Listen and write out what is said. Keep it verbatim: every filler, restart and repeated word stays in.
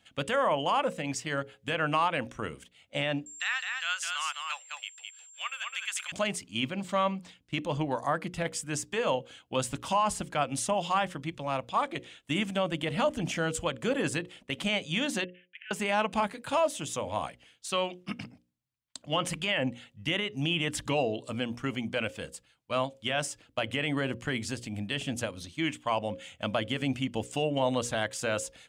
But there are a lot of things here that are not improved. And that, that does, does not, not help people. people. One of the One biggest of the complaints, even from people who were architects of this bill, was the costs have gotten so high for people out of pocket that even though they get health insurance, what good is it? They can't use it because the out-of-pocket costs are so high. So once again, did it meet its goal of improving benefits? Well, yes, by getting rid of pre-existing conditions, that was a huge problem. And by giving people full wellness access